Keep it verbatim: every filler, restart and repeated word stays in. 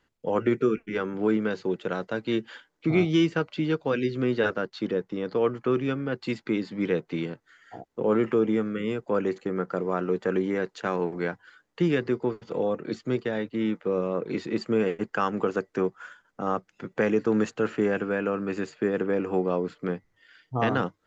Auditorium वही मैं सोच रहा था कि क्योंकि हाँ यही सब चीजें कॉलेज में ही ज्यादा अच्छी रहती हैं, तो ऑडिटोरियम में अच्छी स्पेस भी रहती है। हाँ तो ऑडिटोरियम में ही कॉलेज के में करवा लो, चलो ये अच्छा हो गया। ठीक है देखो, और इसमें क्या है कि अ, इस इसमें एक काम कर सकते हो आप। पहले तो मिस्टर फेयरवेल और मिसेस फेयरवेल होगा उसमें, है हाँ ना।